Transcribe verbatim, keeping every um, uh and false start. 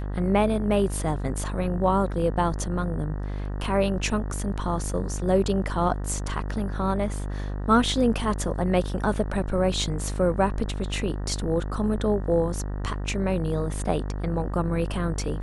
and men and maidservants hurrying wildly about among them, carrying trunks and parcels, loading carts, tackling harness, marshalling cattle, and making other preparations for a rapid retreat toward Commodore War's patrimonial estate in Montgomery County.